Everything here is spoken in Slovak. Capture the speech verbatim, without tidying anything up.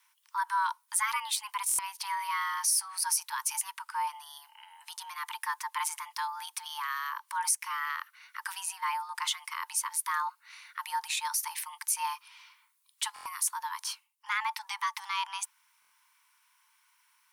Lebo zahraniční predstavitelia sú zo situácie znepokojení. Vidíme napríklad prezidentov Litvy a Poľska, ako vyzývajú Lukašenka, aby sa vzdal, aby odišiel z tej funkcie. Čo bude nasledovať? Máme tu debatu na jednej strane